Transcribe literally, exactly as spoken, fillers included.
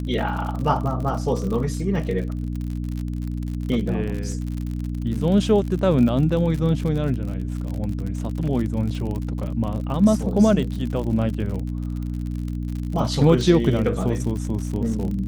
いやー、まあまあまあ、そうですね。飲みすぎなければいいと思います。依存症って多分何でも依存症になるんじゃないですか。本当に砂糖依存症とか、まああんまそこまで聞いたことないけど、まあ、気持ちよくなる、ね、そうそうそうそうそう、うん、